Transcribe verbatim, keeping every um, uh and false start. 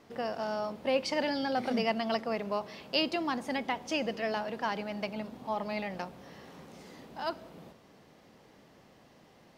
പ്രേക്ഷകരിൽ നിന്നുള്ള പ്രതികരണങ്ങളൊക്കെ വരുമ്പോൾ ഏറ്റവും മനസ്സിനെ ടച്ച് ചെയ്തിട്ടുള്ള ഒരു കാര്യം എന്തെങ്കിലും ഓർമ്മയിലുണ്ടോ?